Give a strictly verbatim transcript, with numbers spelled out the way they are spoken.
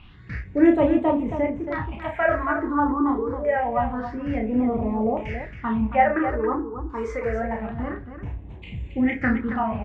Una toallita antiséptica. Este fue lo mejor que tuvo alguna novia o algo así y alguien me lo regaló para limpiarme el jugón. Ahí se quedó en la cartera. Una estampita de